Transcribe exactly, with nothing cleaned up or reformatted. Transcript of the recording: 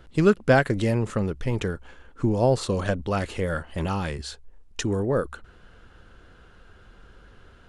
He looked back again from the painter, who also had black hair and eyes, to her work.